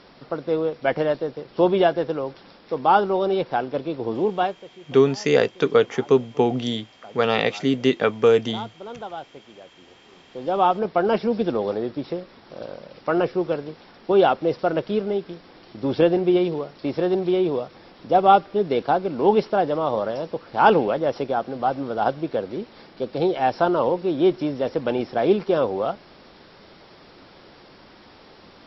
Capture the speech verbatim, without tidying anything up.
पड़ते हुए बैठे रहते थे, सो भी जाते थे लोग। तो बाद लोगों ने ये ख्याल करके कि हुजूर बाइक तशरीफ Don't say I took a triple bogey when I actually did a birdie. बुलंद आवाज से की जाती है। तो जब आपने पढ़ना शुरू की तो लोगों ने भी पीछे पढ़ना शुरू कर दी, कोई आपने इस पर नकीर नहीं की। दूसरे दिन भी यही हुआ, तीसरे दिन भी यही हुआ। जब आपने देखा कि लोग इस तरह जमा हो रहे हैं तो ख्याल हुआ, जैसे कि आपने बाद में वजाहत भी कर दी, कि कहीं ऐसा ना हो कि ये चीज जैसे बनी इसराइल के यहाँ हुआ